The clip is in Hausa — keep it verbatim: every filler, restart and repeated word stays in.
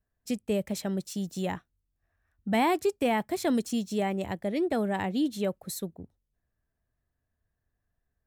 Jidda ya kashe macijiya. Bayajidda ya kashe macijiya ne a garin Daura a rijiyar Kusugu.